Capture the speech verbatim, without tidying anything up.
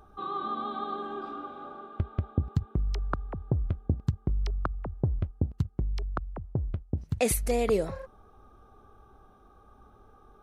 Estéreo.